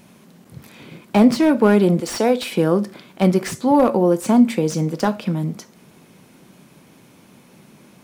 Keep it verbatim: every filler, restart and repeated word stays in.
Enter a word in the search field and explore all its entries in the document.